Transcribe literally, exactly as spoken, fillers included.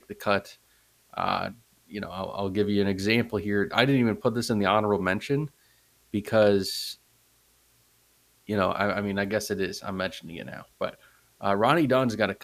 the cut. Uh, you know, I'll, I'll give you an example here. I didn't even put this in the honorable mention because, you know, I, I mean, I guess it is. I'm mentioning it now, but uh, Ronnie Dunn's got a